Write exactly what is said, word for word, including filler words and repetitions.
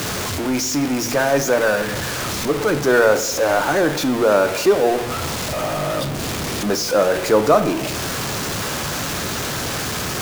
we see these guys that are look like they're uh, hired to uh, kill uh, Miss uh, kill Dougie.